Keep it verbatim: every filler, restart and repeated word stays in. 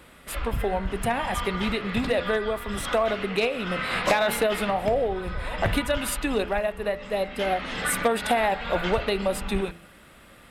performed the task, and we didn't do that very well from the start of the game and got ourselves in a hole. And our kids understood right after that, that uh, first half of what they must do.